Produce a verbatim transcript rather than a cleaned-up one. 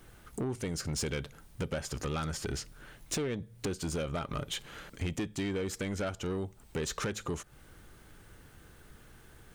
All things considered, the best of the Lannisters. Tyrion does deserve that much. He did do those things after all, but it's critical